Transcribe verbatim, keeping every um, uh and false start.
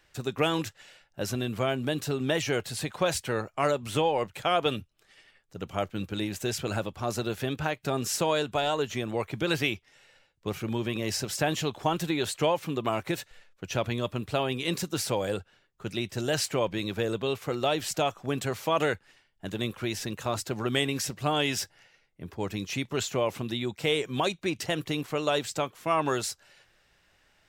to the ground as an environmental measure to sequester or absorb carbon. The department believes this will have a positive impact on soil biology and workability. But removing a substantial quantity of straw from the market for chopping up and ploughing into the soil could lead to less straw being available for livestock winter fodder and an increase in cost of remaining supplies. Importing cheaper straw from the U K might be tempting for livestock farmers.